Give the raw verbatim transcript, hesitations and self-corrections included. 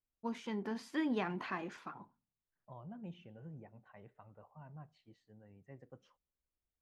我选的是阳台房。哦，那你选的是阳台房的话，那其实呢，你在这个